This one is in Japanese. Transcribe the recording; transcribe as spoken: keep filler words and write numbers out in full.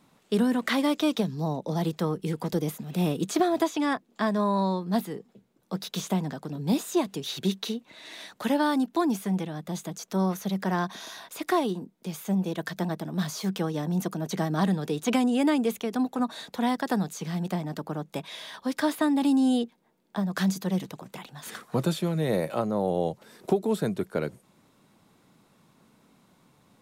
いろいろ海外経験もおありということですので、一番私があのまずお聞きしたいのがこのメシアという響き。これは日本に住んでいる私たちと、それから世界で住んでいる方々の、まあ、宗教や民族の違いもあるので一概に言えないんですけれども、この捉え方の違いみたいなところって及川さんなりにあの感じ取れるところってありますか？私はね、あの高校生の時から